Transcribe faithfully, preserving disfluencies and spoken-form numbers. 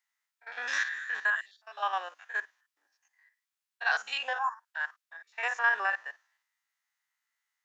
لأ إن شاء الله غلط. لأ أصل دي إجابة واحدة، مش حاجة اسمها الوردة.